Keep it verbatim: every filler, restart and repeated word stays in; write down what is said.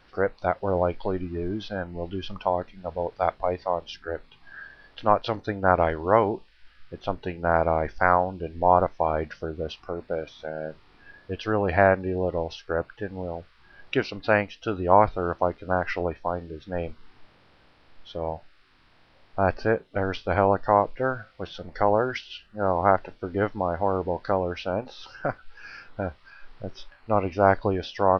script that we're likely to use, and we'll do some talking about that Python script. It's not something that I wrote, it's something that I found and modified for this purpose, and it's a really handy little script, and we'll give some thanks to the author if I can actually find his name. So that's it. There's the helicopter with some colors. You'll have to forgive my horrible color sense. That's not exactly a strong